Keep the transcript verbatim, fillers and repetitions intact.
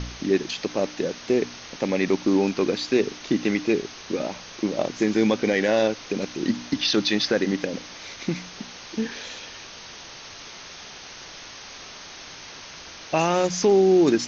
家でちょっとパッてやってたまに録音とかして聞いてみて、うわうわ全然うまくないなーってなって意気消沈したりみたいなああそうです